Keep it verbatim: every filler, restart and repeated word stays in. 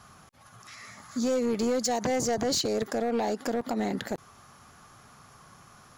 ये वीडियो ज़्यादा से ज़्यादा शेयर करो, लाइक करो, कमेंट करो।